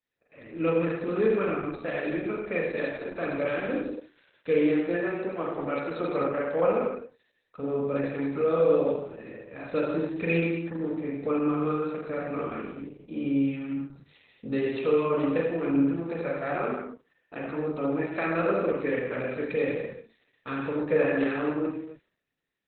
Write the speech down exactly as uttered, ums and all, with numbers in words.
Los estudios, bueno, o sea, he visto que se hacen tan grandes que ya empiezan como a comerse su propia cola, como por ejemplo eh, Assassin's Creed, como que cuál más van a sacar, ¿no? Y, y de hecho, ahorita como el último que sacaron, hay como todo un escándalo porque parece que han como que dañado